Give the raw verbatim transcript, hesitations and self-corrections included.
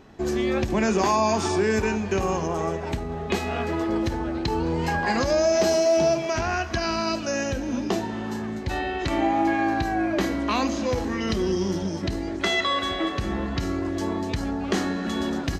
when it's all said and done. And oh, my darling, I'm so blue.